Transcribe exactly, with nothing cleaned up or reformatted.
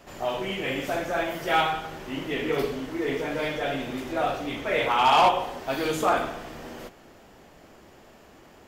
好 ，v 等于三三一加零点六 t，v 等于三三一加零点六 t， 知道，请你背好，那就是算